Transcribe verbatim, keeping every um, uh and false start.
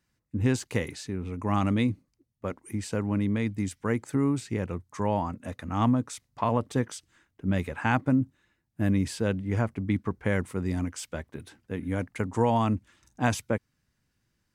In his case, it was agronomy, but he said when he made these breakthroughs, he had to draw on economics, politics to make it happen. And he said you have to be prepared for the unexpected, that you had to draw on aspects